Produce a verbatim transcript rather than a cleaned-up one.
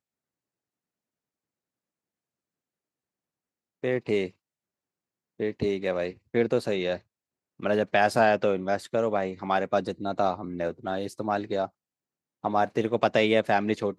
फिर ठीक फिर ठीक है भाई, फिर तो सही है। मतलब जब पैसा आया तो इन्वेस्ट करो भाई, हमारे पास जितना था हमने उतना ही इस्तेमाल किया। हमारे तेरे को पता ही है, फैमिली छोटी